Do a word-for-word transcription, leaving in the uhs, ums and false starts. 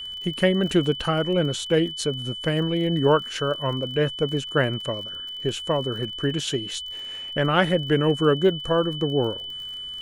He came into the title and estates of the family in Yorkshire on the death of his grandfather. His father had predeceased, and I had been over a good part of the world.